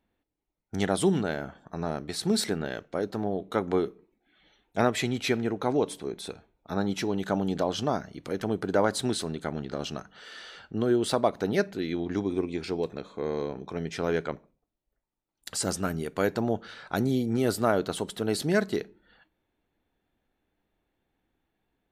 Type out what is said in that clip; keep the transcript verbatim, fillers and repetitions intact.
неразумная, она бессмысленная, поэтому как бы она вообще ничем не руководствуется. Она ничего никому не должна, и поэтому и придавать смысл никому не должна. Но и у собак-то нет, и у любых других животных, кроме человека, сознания. Поэтому они не знают о собственной смерти